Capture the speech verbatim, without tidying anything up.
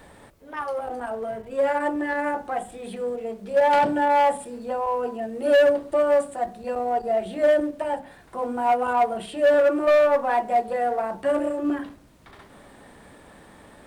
Malala Loriana, Pasijúlia Diana, Sioia Milton, Satioia Junta, Kumalalo Shirmo, Vadagela Perma.